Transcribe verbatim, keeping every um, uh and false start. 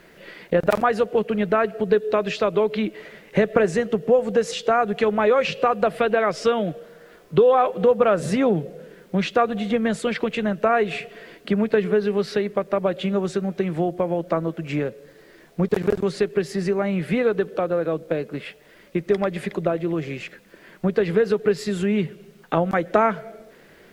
É dar mais oportunidade para o deputado estadual que representa o povo desse estado, que é o maior estado da federação do, do Brasil, um estado de dimensões continentais, que muitas vezes você ir para Tabatinga, você não tem voo para voltar no outro dia. Muitas vezes você precisa ir lá em Vira, deputado legal do Péricles, e ter uma dificuldade logística. Muitas vezes eu preciso ir a Humaitá,